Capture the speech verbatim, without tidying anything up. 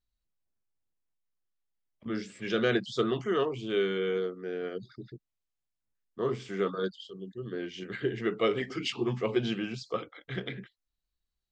Mais je suis jamais allé tout seul non plus, hein. J'y, euh, mais euh, non, je suis jamais allé tout seul non plus, mais j'y vais, je vais pas avec d'autres chevaux non plus. En fait, j'y vais juste pas.